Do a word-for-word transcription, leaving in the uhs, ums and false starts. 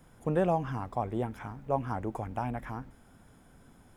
คุณได้ลองหาก่อนหรือยังคะลองหาดูก่อนได้นะคะ